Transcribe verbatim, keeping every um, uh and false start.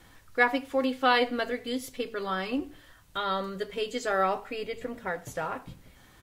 Graphic forty-five Mother Goose paper line. Um, the pages are all created from cardstock.